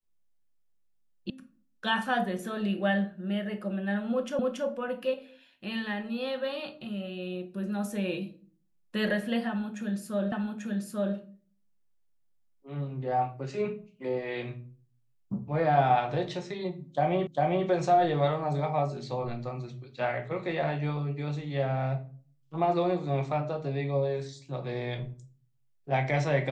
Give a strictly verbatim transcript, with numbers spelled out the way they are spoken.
Y gafas de sol igual me recomendaron mucho, mucho porque en la nieve, eh, pues no sé, te refleja mucho el sol, da mucho el sol. Mm, ya, pues sí. eh, Voy a, de hecho sí, ya mí, ya mí pensaba llevar unas gafas de sol, entonces pues ya, creo que ya yo, yo sí ya, nomás lo único que me falta, te digo, es lo de la casa de